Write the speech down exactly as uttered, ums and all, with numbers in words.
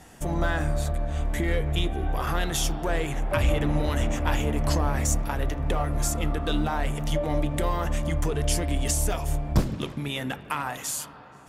Mask, pure evil behind the charade. I hear the mourning, I hear the cries, out of the darkness into the light. If you want me gone, you put a trigger yourself. Look me in the eyes.